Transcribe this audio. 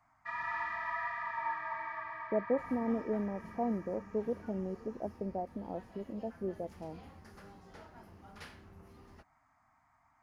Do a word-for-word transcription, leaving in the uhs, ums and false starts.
Der Burgname ehemals Frauenburg beruht vermutlich auf dem weiten Ausblick in das Wesertal.